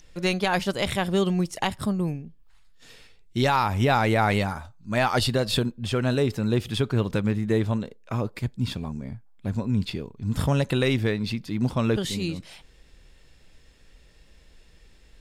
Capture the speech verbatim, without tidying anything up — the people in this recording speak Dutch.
Ik denk, ja, als je dat echt graag wilde, moet je het eigenlijk gewoon doen. Ja, ja, ja, ja. Maar ja, als je daar zo, zo naar leeft, dan leef je dus ook de hele tijd met het idee van... oh, ik heb het niet zo lang meer. Lijkt me ook niet chill. Je moet gewoon lekker leven en je ziet, je moet gewoon leuke dingen doen. Precies.